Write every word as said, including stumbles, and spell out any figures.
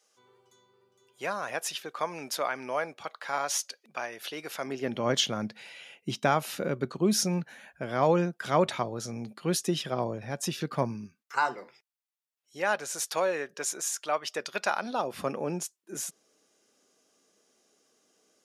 Ja, herzlich willkommen zu einem neuen Podcast bei Pflegefamilien Deutschland. Ich darf äh, begrüßen Raul Krauthausen. Grüß dich, Raul. Herzlich willkommen. Hallo. Ja, das ist toll. Das ist, glaube ich, der dritte Anlauf von uns. Es